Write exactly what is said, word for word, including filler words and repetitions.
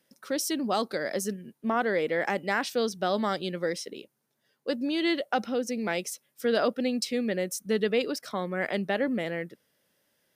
Kristen Welker as a moderator at Nashville's Belmont University. With muted opposing mics for the opening two minutes, the debate was calmer and better mannered